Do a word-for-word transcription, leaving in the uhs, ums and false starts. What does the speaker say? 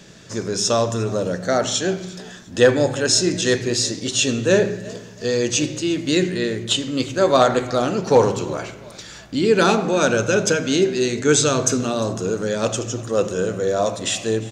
ve saldırılara karşı demokrasi cephesi içinde e, ciddi bir e, kimlikle varlıklarını korudular. İran bu arada tabii e, gözaltına aldığı veya tutukladığı veya işte